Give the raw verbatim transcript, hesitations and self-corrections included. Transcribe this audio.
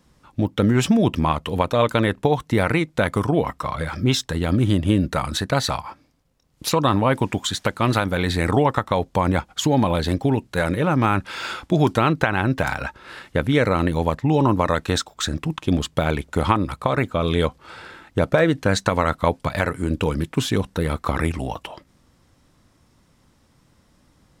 Mutta myös muut maat ovat alkaneet pohtia, riittääkö ruokaa ja mistä ja mihin hintaan sitä saa. Sodan vaikutuksista kansainväliseen ruokakauppaan ja suomalaisen kuluttajan elämään puhutaan tänään täällä. Ja vieraani ovat Luonnonvarakeskuksen tutkimuspäällikkö Hanna Karikallio ja Päivittäistavarakauppa ry:n toimitusjohtaja Kari Luoto.